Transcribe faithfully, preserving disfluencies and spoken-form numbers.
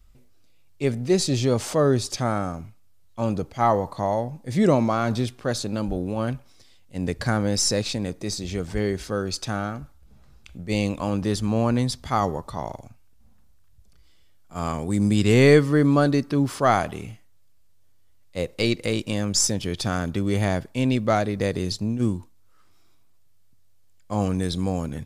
If this is your first time on the power call, if you don't mind, just press the number one in the comment section if this is your very first time being on this morning's power call. Uh, we meet every Monday through Friday at eight A M Central Time. Do we have anybody that is new on this morning?